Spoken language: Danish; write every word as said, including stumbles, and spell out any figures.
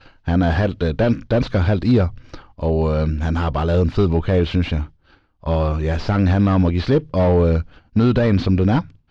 Han er halvt øh, dan- dansker, halvt ir, og øh, han har bare lavet en fed vokal, synes jeg. Og ja, sangen handler om at give slip og øh, nyde dagen, som den er.